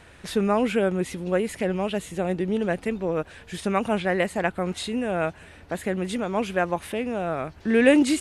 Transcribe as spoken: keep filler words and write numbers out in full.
se mange, mais si vous voyez ce qu'elle mange à six heures trente le matin, pour, justement quand je la laisse à la cantine, euh, parce qu'elle me dit « Maman, je vais avoir faim. » Le lundi,